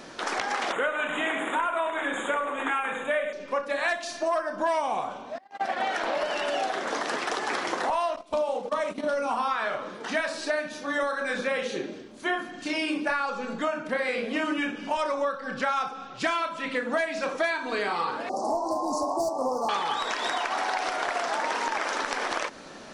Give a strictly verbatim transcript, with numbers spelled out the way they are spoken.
Privileging not only to sell in the United States, but to export abroad. All told, right here in Ohio, just since reorganization, fifteen thousand good-paying union auto worker jobs, jobs you can raise a family on.